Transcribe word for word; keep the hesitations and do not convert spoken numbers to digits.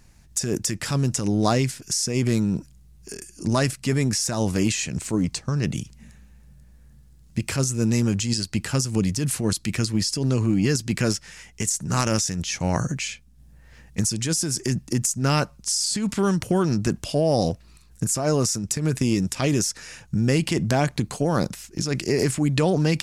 to, to come into life-saving, life-giving salvation for eternity because of the name of Jesus, because of what he did for us, because we still know who he is, because it's not us in charge. And so just as it, it's not super important that Paul and Silas and Timothy and Titus make it back to Corinth, he's like, if we don't make